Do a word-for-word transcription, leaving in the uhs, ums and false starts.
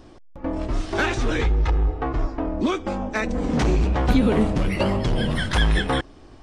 Ashley! Look at me!